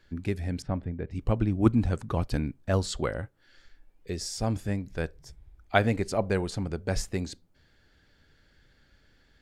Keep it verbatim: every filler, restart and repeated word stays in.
and give him something that he probably wouldn't have gotten elsewhere is something that I think it's up there with some of the best things.